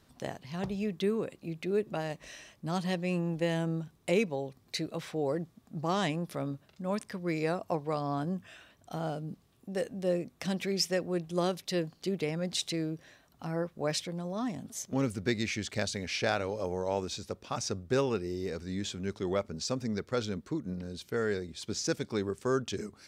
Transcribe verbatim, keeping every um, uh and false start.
that. How do you do it? You do it by not having them able to afford buying from North Korea, Iran, um, the, the countries that would love to do damage to our Western alliance. One of the big issues casting a shadow over all this is the possibility of the use of nuclear weapons, something that President Putin has very specifically referred to